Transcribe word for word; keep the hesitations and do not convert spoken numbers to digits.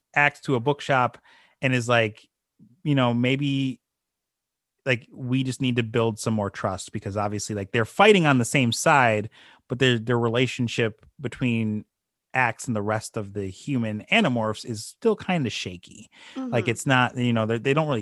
acts to a bookshop and is like, you know, maybe like we just need to build some more trust, because obviously like they're fighting on the same side, but their their relationship between Axe and the rest of the human Animorphs is still kind of shaky. Mm-hmm. Like it's not, you know, they don't really